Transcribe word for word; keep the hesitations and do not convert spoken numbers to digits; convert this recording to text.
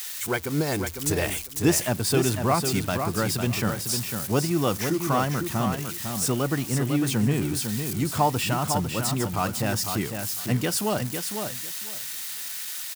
Recommend, Recommend today. today. This episode this is brought episode to you by Progressive, by Insurance. Progressive Insurance. Whether you love true crime, love or, comedy, crime or comedy, celebrity interviews, celebrity or, news, or news, you call the shots call on the What's in Your podcast queue. And guess what? And guess what?